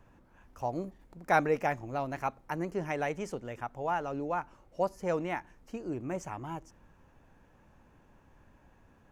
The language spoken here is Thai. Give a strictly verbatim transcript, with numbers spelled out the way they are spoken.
ของการบริการของเรานะครับอันนั้นคือไฮไลท์ที่สุดเลยครับเพราะว่าเรารู้ว่าโฮสเทลเนี่ยที่อื่นไม่สามารถ